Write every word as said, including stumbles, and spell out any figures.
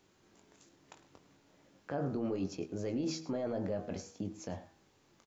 Как думаете, зависит моя нога проститься?